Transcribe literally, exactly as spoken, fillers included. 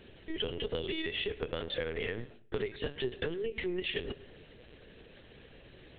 who's under the leadership of Antonio, but accepted only commission